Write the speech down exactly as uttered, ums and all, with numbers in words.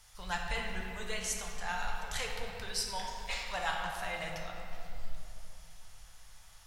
qu'on appelle le modèle standard, très pompeusement. Voilà, Raphaël, à toi.